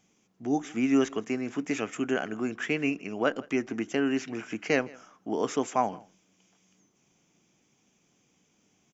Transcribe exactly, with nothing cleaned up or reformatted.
Books, videos containing footage of children undergoing training in what appeared to be terrorist military camp were also found.